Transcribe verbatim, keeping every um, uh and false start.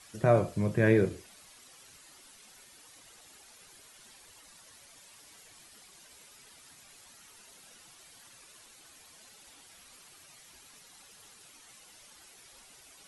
estado? ¿Cómo te ha ido?